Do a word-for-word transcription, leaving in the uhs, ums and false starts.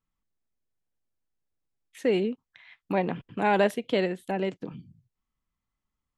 Sí. Bueno, ahora si quieres, dale tú.